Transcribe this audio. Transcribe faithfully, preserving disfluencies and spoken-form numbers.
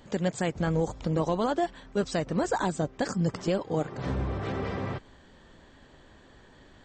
Интернет сайтынан оқып тыңдауға болады. Веб-сайтымыз азаттық нүкте орг.